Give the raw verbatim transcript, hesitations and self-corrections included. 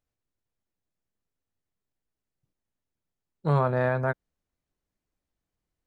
まあね、なんか